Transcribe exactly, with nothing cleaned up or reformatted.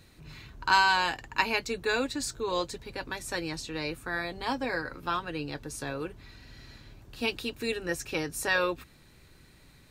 Uh, I had to go to school to pick up my son yesterday for another vomiting episode. Can't keep food in this kid, so